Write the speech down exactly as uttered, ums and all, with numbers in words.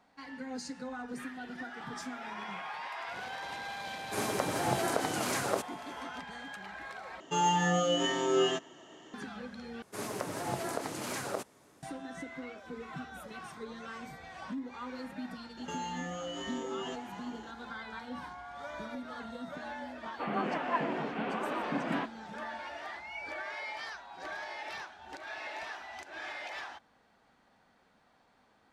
That girl should go out with some motherfucking Patron. To give you so much support for what comes next for your life. You will always be Danity Kane. You will always be the love of our life. And we love your family. Just as much as we love you.